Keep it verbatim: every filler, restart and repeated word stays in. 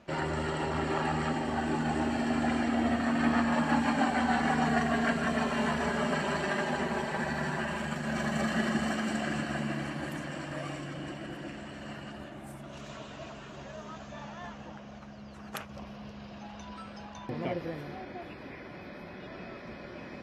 நல்லா இருக்கிறேன்.